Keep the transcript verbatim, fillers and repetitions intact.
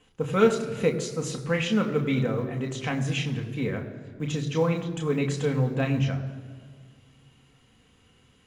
The first affects the suppression of libido and its transition to fear, which is joined to an external danger.